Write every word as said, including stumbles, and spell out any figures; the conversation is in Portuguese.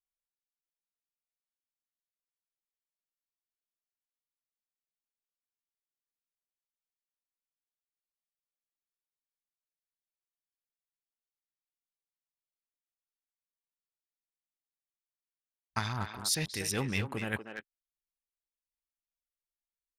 Ah, com certeza, eu mesmo quando era